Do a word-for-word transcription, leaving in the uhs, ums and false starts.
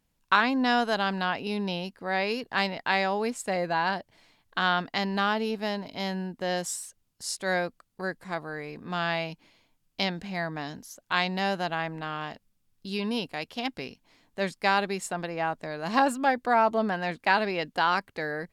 I know that I'm not unique, right? I I always say that. Um, and not even in this stroke recovery, my impairments. I know that I'm not unique. I can't be. There's got to be somebody out there that has my problem, and there's got to be a doctor